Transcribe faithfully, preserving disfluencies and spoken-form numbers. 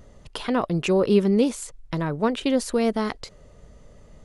I cannot endure even this, and I want you to swear that